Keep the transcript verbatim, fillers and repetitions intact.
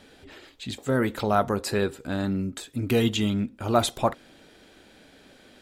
She's very collaborative and engaging. Her last podcast